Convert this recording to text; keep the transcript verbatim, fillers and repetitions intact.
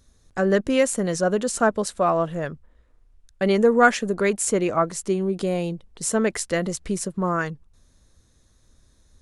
Alypius and his other disciples followed him, and in the rush of the great city Augustine regained, to some extent, his peace of mind.